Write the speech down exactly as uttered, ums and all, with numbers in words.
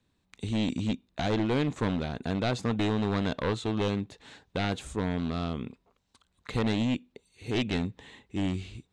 he he I learned from that, and that's not the only one. I also learned that from um, Kenneth Hagin. He